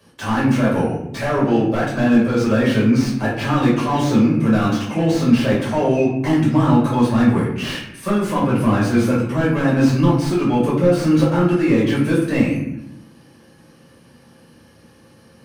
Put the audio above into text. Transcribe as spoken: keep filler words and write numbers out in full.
Time travel. Terrible Batman impersonations. A Charlie Clausen pronounced Clausen-shaped hole. And mild coarse language. Fofop advises that the program is not suitable for persons under the age of fifteen.